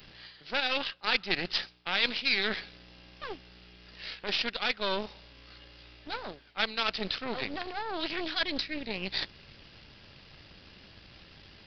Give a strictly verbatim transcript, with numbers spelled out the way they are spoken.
Well, I did it. I am here. Hmm. Uh, should I go? No. I'm not intruding. Oh, no, no, you're not intruding.